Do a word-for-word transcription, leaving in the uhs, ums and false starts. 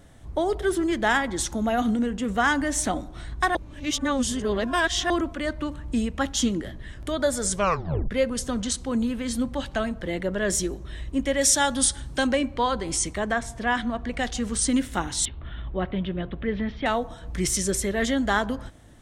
Outras unidades com maior número de vagas são Ouro Preto e Ipatinga. Todas as vagas de emprego estão disponíveis no portal Emprega Brasil. Interessados também podem se cadastrar no aplicativo Cine Fácil. O atendimento presencial precisa ser agendado